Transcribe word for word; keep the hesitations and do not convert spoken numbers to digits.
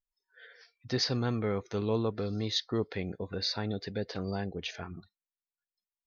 It is a member of the Lolo-Burmese grouping of the Sino-Tibetan language family.